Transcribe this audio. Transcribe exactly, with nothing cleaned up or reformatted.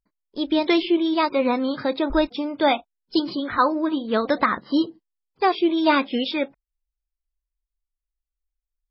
一边对叙利亚的人民和正规军队进行毫无理由的打击，让叙利亚局势